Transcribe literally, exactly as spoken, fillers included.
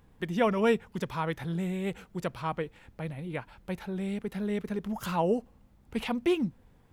ไปเที่ยวนะเว้ยกูจะพาไปทะเลกูจะพาไปไปไหนอีกอะไปทะเลไปทะเลไปทะเลภูเขาไปแคมปิ้ง